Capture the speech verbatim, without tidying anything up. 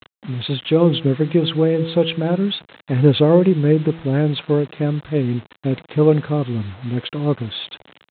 Missus Jones never gives way in such matters, and has already made the plans for a campaign at Killancodlem next August.